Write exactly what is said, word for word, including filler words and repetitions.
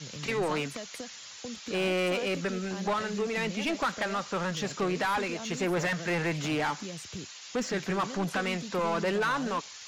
in voi. E, e buon duemilaventicinque anche al nostro Francesco Vitale che ci segue sempre in regia. Questo è il primo appuntamento dell'anno